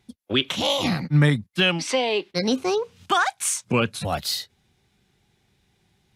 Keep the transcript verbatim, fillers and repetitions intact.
We can make them say anything but. But. What?